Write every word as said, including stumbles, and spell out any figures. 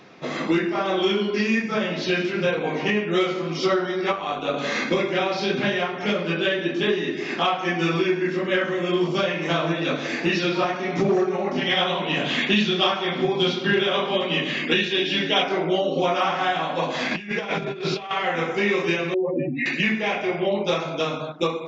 We find little bitty things, sisters, that will hinder us from serving God. But God said, hey, I've come today to tell you, I can deliver you from every little thing. Hallelujah. He says, I can pour anointing out on you. He says, I can pour the Spirit out upon you. He says, you've got to want what I have. You've got to desire to feel the anointing. You've got to want the, the, the